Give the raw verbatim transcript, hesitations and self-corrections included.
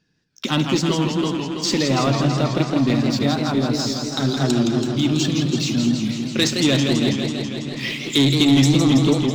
Antes no, no se le daba tanta preponderancia a las, al, al virus en infección respiratoria. Eh, en este momento